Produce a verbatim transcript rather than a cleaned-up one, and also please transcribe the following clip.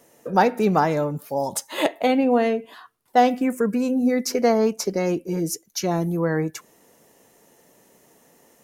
It might be my own fault. Anyway, thank you for being here today. Today is January twelfth.